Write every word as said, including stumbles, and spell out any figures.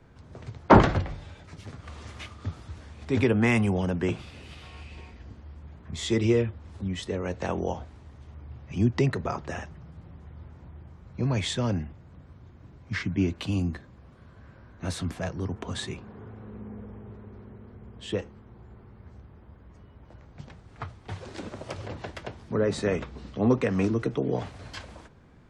Think of the man you want to be. You sit here and you stare at that wall. And you think about that. You're my son. You should be a king, not some fat little pussy. Sit. What'd I say? Don't look at me, look at the wall.